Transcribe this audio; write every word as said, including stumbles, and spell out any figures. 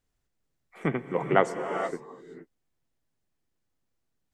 Los clásicos. Sí.